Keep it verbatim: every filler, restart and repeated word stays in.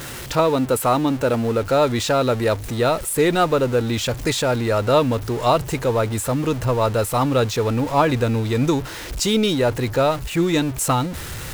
ನಿಷ್ಠಾವಂತ ಸಾಮಂತರ ಮೂಲಕ ವಿಶಾಲ ವ್ಯಾಪ್ತಿಯ, ಸೇನಾಬಲದಲ್ಲಿ ಶಕ್ತಿಶಾಲಿಯಾದ ಮತ್ತು ಆರ್ಥಿಕವಾಗಿ ಸಮೃದ್ಧವಾದ ಸಾಮ್ರಾಜ್ಯವನ್ನು ಆಳಿದನು ಎಂದು ಚೀನೀ ಯಾತ್ರಿಕ ಹ್ಯುಯೆನ್ ತ್ಸಾಂಗ್